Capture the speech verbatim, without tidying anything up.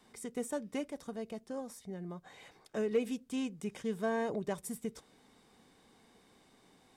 C'était ça dès quatre-vingt-quatorze, finalement. Euh, l'invité d'écrivains ou d'artistes étrangers